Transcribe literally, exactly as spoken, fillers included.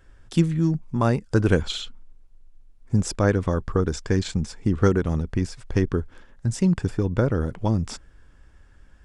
give you my address." In spite of our protestations, he wrote it on a piece of paper and seemed to feel better at once.